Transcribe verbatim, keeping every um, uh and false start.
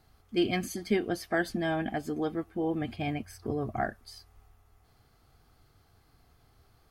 The institute was first known as the Liverpool Mechanics' School of Arts.